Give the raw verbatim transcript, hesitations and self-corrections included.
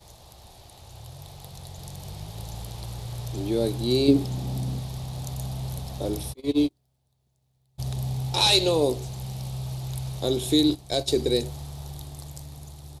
Yo aquí. Alfil. ¡Ay, no! Alfil H tres.